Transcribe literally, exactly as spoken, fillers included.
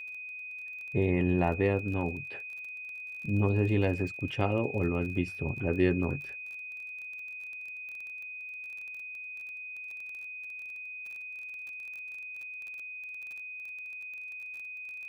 Eh, la Death Note. No sé si la has escuchado o lo has visto, la Death Note.